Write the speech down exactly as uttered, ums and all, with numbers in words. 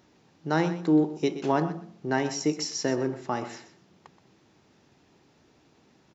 nine two eight one nine six seven five